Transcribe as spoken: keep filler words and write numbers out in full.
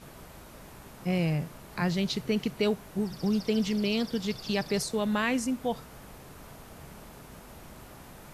É, a gente tem que ter o, o, o entendimento de que a pessoa mais importante